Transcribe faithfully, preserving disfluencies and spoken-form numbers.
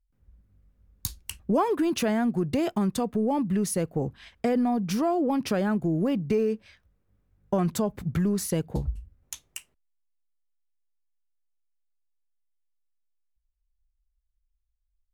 One green triangle dey on top one blue circle, and now draw one triangle wey dey on top blue circle.